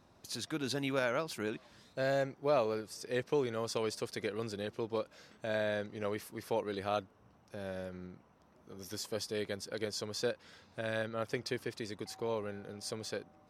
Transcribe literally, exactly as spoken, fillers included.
it's as good as anywhere else, really. Um, well, it's April, you know, it's always tough to get runs in April, but um, you know, we we fought really hard. Um, this first day against against Somerset, um, and I think two fifty is a good score, and, and Somerset